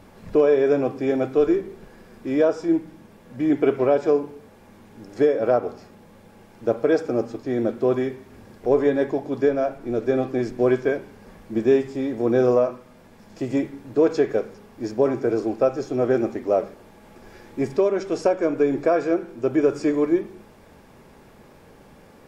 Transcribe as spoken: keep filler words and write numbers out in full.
Тоа е еден од тие методи и јас им би им препорачал две работи. Да престанат со тие методи овие неколку дена и на денот на изборите, бидејќи во недела ќе ги дочекат изборните резултати со наведнати глави. И второ што сакам да им кажам, да бидат сигурни,